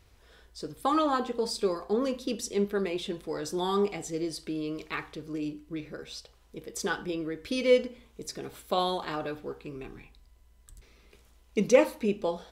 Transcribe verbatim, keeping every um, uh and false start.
So the phonological store only keeps information for as long as it is being actively rehearsed. If it's not being repeated, it's going to fall out of working memory. In deaf people,